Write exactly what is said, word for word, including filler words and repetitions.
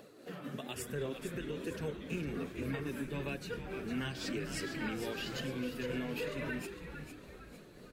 A stereotypy dotyczą innych i mamy budować nasz język miłości, miłosierności.